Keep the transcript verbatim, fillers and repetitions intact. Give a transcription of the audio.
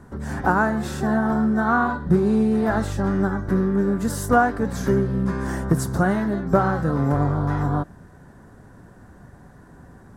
I shall not be, I shall not be moved, just like a tree that's planted by the water.